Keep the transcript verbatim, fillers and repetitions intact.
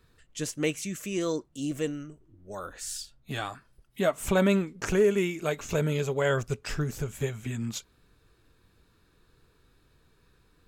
just makes you feel even worse. Yeah. Yeah, Fleming, clearly, like, Fleming is aware of the truth of Vivian's